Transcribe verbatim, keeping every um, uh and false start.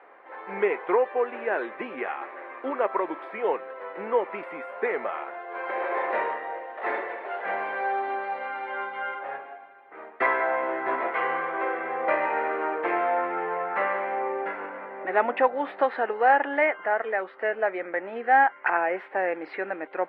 Metrópoli al Día, una producción Notisistema. Me da mucho gusto saludarle, darle a usted la bienvenida a esta emisión de Metrópoli